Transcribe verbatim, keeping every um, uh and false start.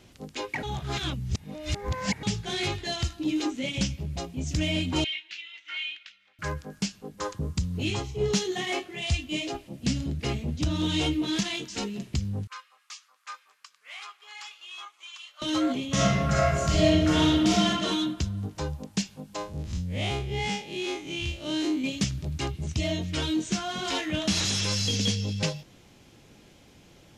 kind of music is reggae music. If you like reggae, you can join my trip. Reggae is the only Ramadan. Reggae is the only escape from sorrow.